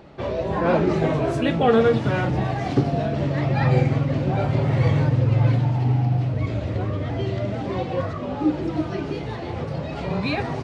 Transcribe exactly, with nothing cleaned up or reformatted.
Slip on his pants.